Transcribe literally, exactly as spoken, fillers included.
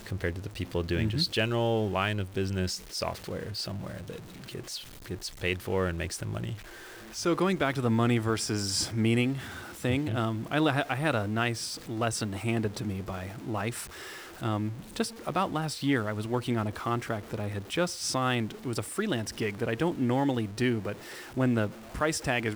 compared to the people doing mm-hmm. just general line of business software somewhere that gets gets paid for and makes them money. So going back to the money versus meaning thing, mm-hmm. um, I, le- I had a nice lesson handed to me by life. Um, just about last year, I was working on a contract that I had just signed. It was a freelance gig that I don't normally do, but when the price tag is